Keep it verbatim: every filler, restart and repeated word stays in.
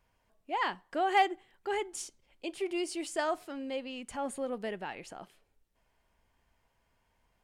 Yeah, go ahead. Go ahead and introduce yourself and maybe tell us a little bit about yourself.